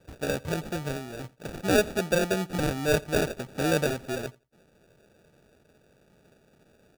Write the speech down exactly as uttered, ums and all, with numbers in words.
of Pennsylvania, north suburbans in the northwest of Philadelphia.